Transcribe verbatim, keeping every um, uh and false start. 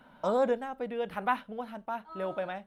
เออเดือนหน้าไปเดือนทันปะมึงว่าทันปะเร็วไปไหม